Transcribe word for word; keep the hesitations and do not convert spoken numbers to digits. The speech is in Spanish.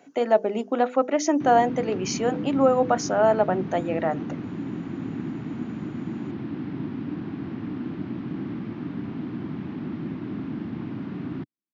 de la película fue presentada en televisión y luego pasada a la pantalla grande.